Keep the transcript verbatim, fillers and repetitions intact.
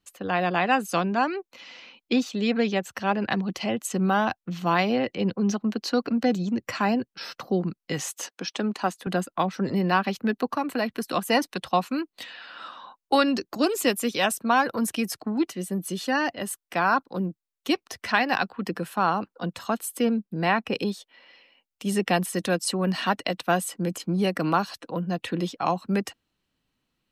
Leider, leider, sondern ich lebe jetzt gerade in einem Hotelzimmer, weil in unserem Bezirk in Berlin kein Strom ist. Bestimmt hast du das auch schon in den Nachrichten mitbekommen. Vielleicht bist du auch selbst betroffen. Und grundsätzlich erstmal, uns geht's gut. Wir sind sicher, es gab und gibt keine akute Gefahr. Und trotzdem merke ich, diese ganze Situation hat etwas mit mir gemacht und natürlich auch mit